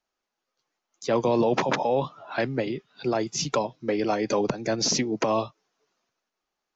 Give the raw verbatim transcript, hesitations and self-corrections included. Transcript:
有個老婆婆喺荔枝角美麗道等緊小巴